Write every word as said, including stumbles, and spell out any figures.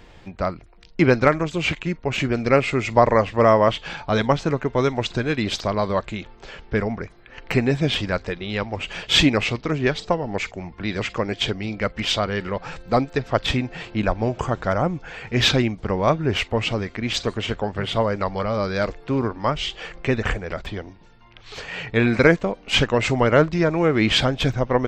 tal. Y vendrán los dos equipos y vendrán sus barras bravas, además de lo que podemos tener instalado aquí. Pero hombre, ¿qué necesidad teníamos si nosotros ya estábamos cumplidos con Echeminga, Pisarello, Dante Fachin y la monja Caram, esa improbable esposa de Cristo que se confesaba enamorada de Artur Mas? ¡Qué degeneración! El reto se consumará el día nueve y Sánchez ha prometido